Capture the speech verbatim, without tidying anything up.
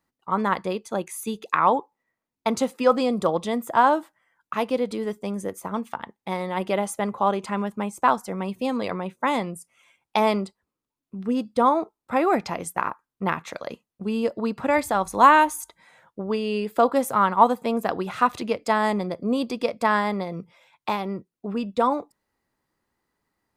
on that date to like seek out and to feel the indulgence of, I get to do the things that sound fun and I get to spend quality time with my spouse or my family or my friends. And we don't prioritize that naturally. We we put ourselves last. We focus on all the things that we have to get done and that need to get done. And, and we don't